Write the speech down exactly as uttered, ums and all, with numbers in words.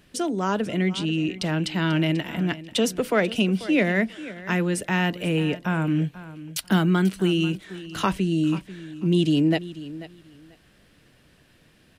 There's a lot of energy downtown, and, and just before I came here, I was at a, um, a monthly coffee meeting that